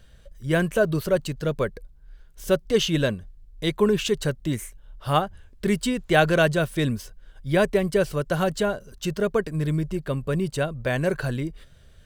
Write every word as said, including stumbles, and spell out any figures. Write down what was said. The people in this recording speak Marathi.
यांचा दुसरा चित्रपट, सत्यशीलन एकोणीसशे छत्तीस हा त्रिची त्यागराजा फिल्म्स या त्यांच्या स्वतहाच्या चित्रपट निर्मिती कंपनीच्या बॅनरखाली